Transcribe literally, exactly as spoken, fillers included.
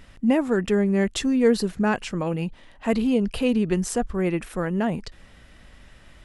Never during their two years of matrimony had he and Katy been separated for a night.